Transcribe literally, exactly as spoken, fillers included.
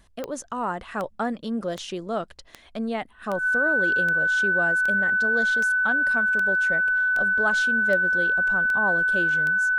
It was odd how un-English she looked, and yet how thoroughly English she was in that delicious, uncomfortable trick of blushing vividly upon all occasions.